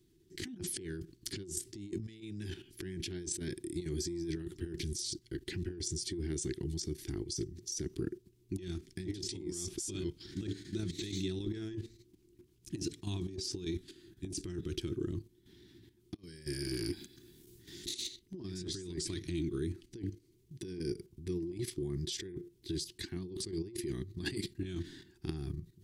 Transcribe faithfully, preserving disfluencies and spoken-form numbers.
kind of fair because the main franchise that, you know, is easy to draw comparisons, uh, comparisons to has like almost a thousand separate yeah, entities. Rough, so, but like that big yellow guy is obviously inspired by Totoro. Oh, yeah. Well, except he looks like, like angry. The, the the leaf one straight up just kind of looks like a Leafeon. Like, yeah. Um,